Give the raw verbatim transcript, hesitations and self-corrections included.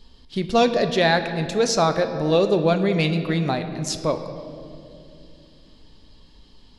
He plugged a jack into a socket below the one remaining green light and spoke.